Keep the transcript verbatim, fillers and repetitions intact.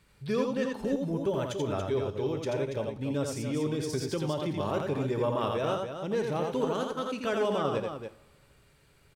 ઉદ્યોગને ખૂબ મોટો આંચકો લાગ્યો હતો જ્યારે કંપનીના સીઈઓને સિસ્ટમમાંથી બહાર કરી દેવામાં આવ્યા અને રાતોરાત હાંકી કાઢવામાં આવ્યા.